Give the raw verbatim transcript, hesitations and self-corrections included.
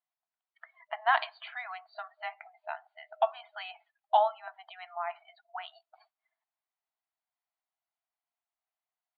And that is true in some circumstances. Obviously, if all you ever do in life is wait,